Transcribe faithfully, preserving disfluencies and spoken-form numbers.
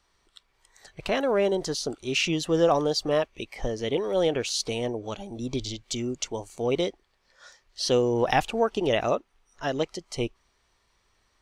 I kind of ran into some issues with it on this map because I didn't really understand what I needed to do to avoid it. So after working it out, I'd like to take